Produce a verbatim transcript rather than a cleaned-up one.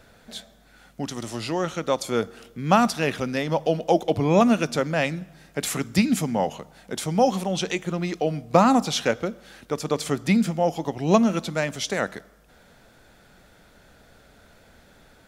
moeten we ervoor zorgen dat we maatregelen nemen om ook op langere termijn het verdienvermogen, het vermogen van onze economie om banen te scheppen, dat we dat verdienvermogen ook op langere termijn versterken.